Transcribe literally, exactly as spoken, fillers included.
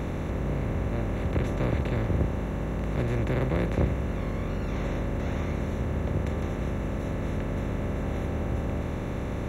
приставки один терабайт.